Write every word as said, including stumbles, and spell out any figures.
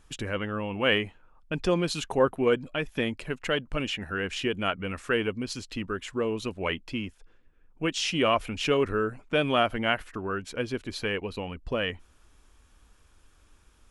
used to having her own way, until Missus Cork would, I think, have tried punishing her if she had not been afraid of Missus Tebrick's rows of white teeth, which she often showed her, then laughing afterwards as if to say it was only play.